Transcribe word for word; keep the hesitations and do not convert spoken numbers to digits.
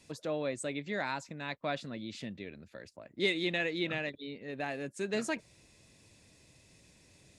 almost always like if you're asking that question, like you shouldn't do it in the first place. You, you know, you know what I mean? That that's there's like